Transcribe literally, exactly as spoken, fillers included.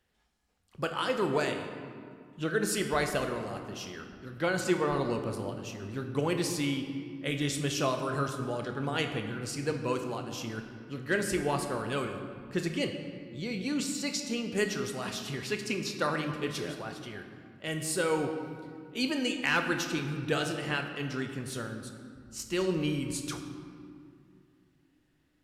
But either way, you're going to see Bryce Elder a lot this year. You're going to see Ronaldo Lopez a lot this year. You're going to see A J Smith-Shawver and Hurston Waldrop, in my opinion. You're going to see them both a lot this year. You're going to see Huascar Arroyo. Because, again, you used sixteen pitchers last year, sixteen starting pitchers yeah. last year. And so even the average team who doesn't have injury concerns still needs